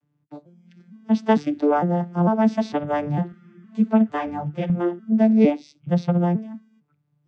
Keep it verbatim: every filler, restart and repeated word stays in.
Està situada a la Baixa Cerdanya i pertany al terme de Lles de Cerdanya.